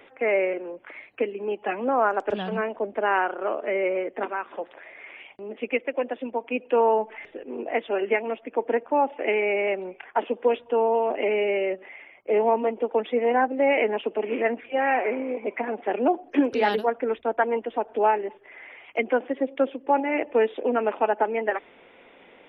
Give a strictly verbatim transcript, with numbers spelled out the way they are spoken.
que, que limitan, ¿no?, a la persona claro. a encontrar eh, trabajo. Si quieres te cuentas un poquito eso, el diagnóstico precoz eh, ha supuesto eh, un aumento considerable en la supervivencia eh, de cáncer, ¿no? Claro. Y al igual que los tratamientos actuales. Entonces esto supone pues una mejora también de la